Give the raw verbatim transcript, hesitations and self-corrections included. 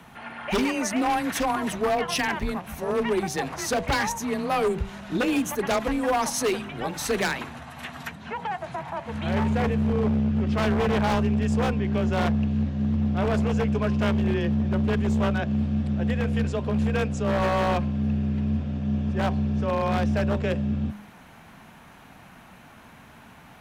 He's nine times world champion for a reason. Sebastian Loeb leads the W R C once again. I decided to, to try really hard in this one because uh, I was losing too much time in the, in the previous one. I, I didn't feel so confident, so uh, yeah, so I said okay.